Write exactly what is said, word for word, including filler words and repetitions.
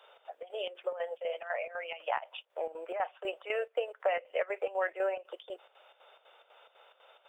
any influenza in our area yet. And yes, we do think that everything we're doing to keep